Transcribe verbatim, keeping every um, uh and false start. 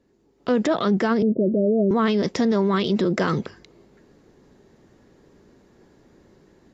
Or drop a gunk into a barrel of wine, or turn the wine into a gunk.